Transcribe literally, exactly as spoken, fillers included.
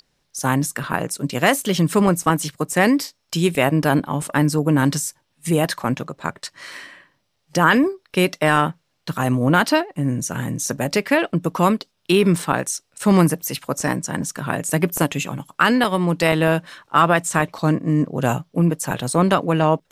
seines Gehalts. Und die restlichen fünfundzwanzig Prozent, die werden dann auf ein sogenanntes Wertkonto gepackt. Dann geht er drei Monate in sein Sabbatical und bekommt ebenfalls fünfundsiebzig Prozent seines Gehalts. Da gibt es natürlich auch noch andere Modelle, Arbeitszeitkonten oder unbezahlter Sonderurlaub.